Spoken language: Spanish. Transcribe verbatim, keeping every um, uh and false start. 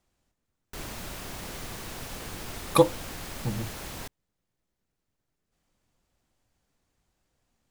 Co-